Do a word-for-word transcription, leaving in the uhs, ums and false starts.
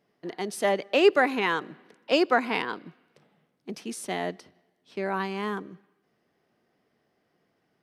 and said, "Abraham, Abraham." And he said, "Here I am."